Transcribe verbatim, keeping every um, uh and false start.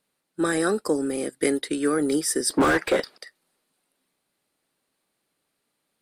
My uncle may have been to your niece's market.